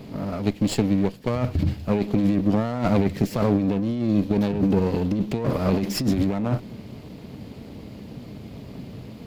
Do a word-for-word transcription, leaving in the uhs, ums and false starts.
avec Michel Villers-Pas, avec Olivier Bourin, avec Sarah Windani, Gwenaël Lippe, avec Sis évidemment.